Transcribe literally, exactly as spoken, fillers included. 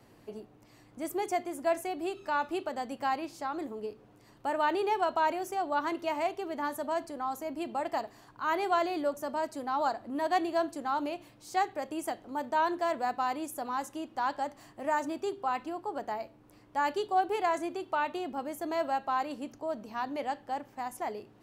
जिसमें छत्तीसगढ़ से भी काफी पदाधिकारी शामिल होंगे। परवानी ने व्यापारियों से आह्वान किया है कि विधानसभा चुनाव से भी बढ़कर आने वाले लोकसभा चुनाव और नगर निगम चुनाव में शत प्रतिशत मतदान कर व्यापारी समाज की ताकत राजनीतिक पार्टियों को बताए, ताकि कोई भी राजनीतिक पार्टी भविष्य में व्यापारी हित को ध्यान में रखकर फैसला ले।